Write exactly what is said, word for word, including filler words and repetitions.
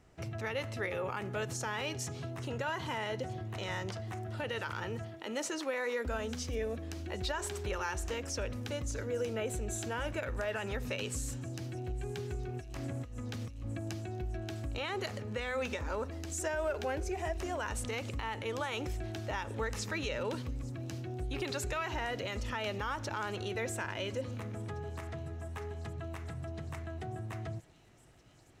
threaded through on both sides, you can go ahead and put it on. And this is where you're going to adjust the elastic so it fits really nice and snug right on your face. And there we go. So once you have the elastic at a length that works for you, you can just go ahead and tie a knot on either side.